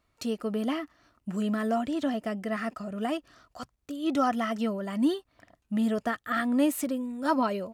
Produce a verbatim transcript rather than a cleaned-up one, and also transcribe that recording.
छुट्टिएको बेला भुइँमा लडिरहेका ग्राहकहरूलाई कति डर लाग्यो होला नि? मेरो त आङ नै सिरिङ्ङ भयो।